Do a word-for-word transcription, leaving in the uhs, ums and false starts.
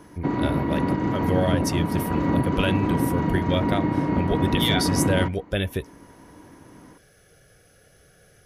uh, like a variety of different, like a blend of for a pre-workout, and what the difference yeah. is there and what benefit